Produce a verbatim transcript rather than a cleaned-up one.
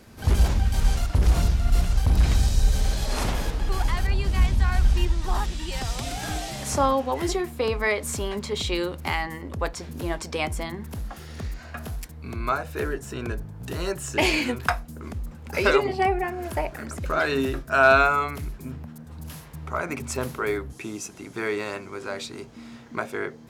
Whoever you guys are, we love you. So what was your favorite scene to shoot and what to, you know, to dance in? My favorite scene to dance in? Are you gonna say what I'm gonna say? I'm just probably, um, probably the contemporary piece at the very end was actually my favorite